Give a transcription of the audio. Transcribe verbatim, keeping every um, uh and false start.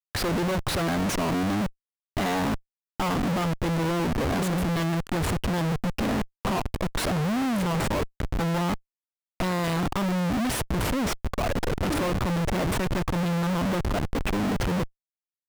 Så det var också en sån eh, ja, bumpy the road. Alltså för mig, jag fick väldigt mycket hat också från folk. Och eh, ja, mest på Facebook var det typ. Att folk kommenterade för att jag kom in och hade ett självförtroende.